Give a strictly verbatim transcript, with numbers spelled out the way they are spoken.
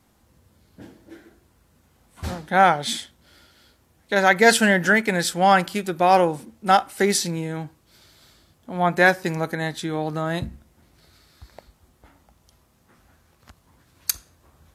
Oh gosh. Guys, I guess when you're drinking this wine, keep the bottle not facing you. Don't want that thing looking at you all night.